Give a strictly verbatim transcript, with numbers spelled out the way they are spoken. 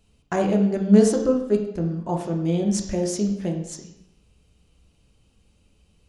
I am the miserable victim of a man's passing fancy.